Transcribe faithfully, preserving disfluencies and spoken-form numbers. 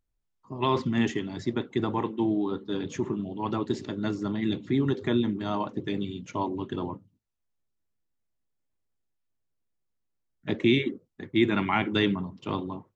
خلاص ماشي، انا هسيبك كده برضو ت- تشوف الموضوع ده وتسأل ناس زمايلك فيه، ونتكلم بقى وقت تاني ان شاء الله كده برضو. اكيد اكيد، انا معاك دايما ان شاء الله.